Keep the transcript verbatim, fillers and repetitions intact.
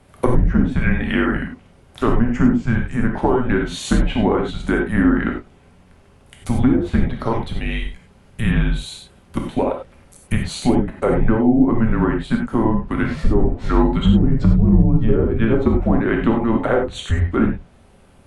of interest in an area, of interest in, in a card that essentializes that area. The last thing to come to me is the plot. It's like, I know I'm in the right zip code, but I don't know the street. It's a little, yeah, and at some point I don't know, I have the street, but I